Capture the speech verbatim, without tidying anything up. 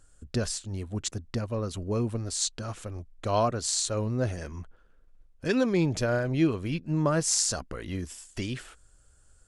the destiny of which the devil has woven the stuff and God has sewn the hem. In the meantime, you have eaten my supper, you thief."